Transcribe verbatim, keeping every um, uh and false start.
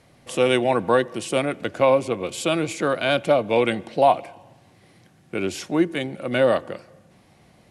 Say they want to break the Senate because of a sinister anti-voting plot that is sweeping America.